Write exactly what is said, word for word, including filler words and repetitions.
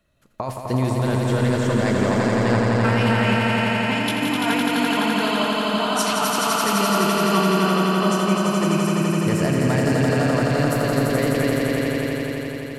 Off the news minute, joining us from Bangalore. Hi, hi. Thank you for having me on the last half of the year, which will come on the first week of the next. Yes, and my